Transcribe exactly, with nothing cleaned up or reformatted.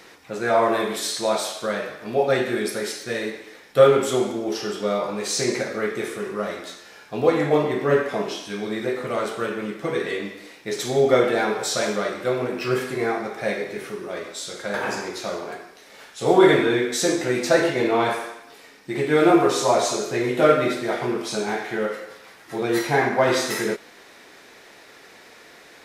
as they are on every slice of bread. And what they do is they, they don't absorb water as well, and they sink at a very different rate. And what you want your bread punch to do, or the liquidised bread when you put it in, is to all go down at the same rate. You don't want it drifting out of the peg at different rates, okay, if there's any toe on it. So all we're going to do, simply taking a knife, you can do a number of slices of the thing. You don't need to be one hundred percent accurate, although you can waste a bit of